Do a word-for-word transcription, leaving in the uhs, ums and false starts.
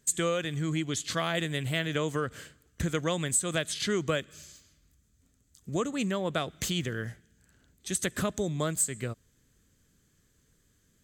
stood and who he was tried and then handed over to the Romans. So that's true. But what do we know about Peter just a couple months ago?